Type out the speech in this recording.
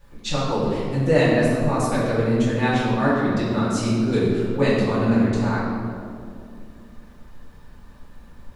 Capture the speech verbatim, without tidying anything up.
chuckled, and then, as the prospect of an international argument did not seem good, went on another tack.